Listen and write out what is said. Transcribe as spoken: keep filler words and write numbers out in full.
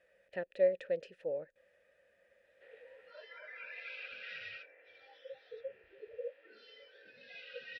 Chapter twenty-four.